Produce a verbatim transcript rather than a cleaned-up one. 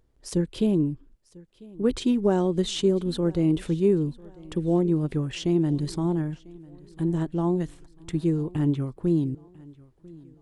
Sir King, wit ye well this shield was ordained for you, to warn you of your shame and dishonour, and that longeth to you and your queen.